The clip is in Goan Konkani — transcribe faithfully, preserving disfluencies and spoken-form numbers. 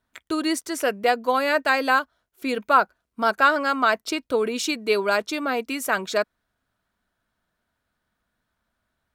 टुरिस्ट सद्या गोंयांत आयला फिरपाक म्हाका हांगा मातशी थोडीशी देवळाची म्हायती सांगशात?